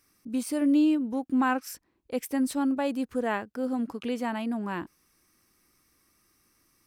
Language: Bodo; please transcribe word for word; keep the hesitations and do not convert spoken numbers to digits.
बिसोरनि बुकमार्क्स, एक्सटेनसन बायदिफोरा गोहोम खोख्लैजानाय नङा।